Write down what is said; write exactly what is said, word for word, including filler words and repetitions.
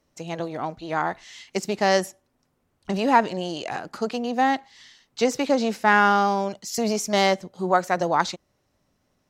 to handle your own P R. It's because if you have any uh, cooking event, just because you found Susie Smith, who works at the Washington